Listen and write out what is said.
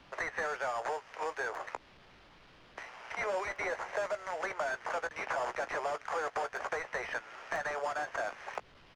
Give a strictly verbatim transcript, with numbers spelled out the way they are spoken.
Northeast Arizona, we'll, we'll do. Kilo India seven Lima in southern Utah, we've got you loud and clear aboard the space station, N A one S S.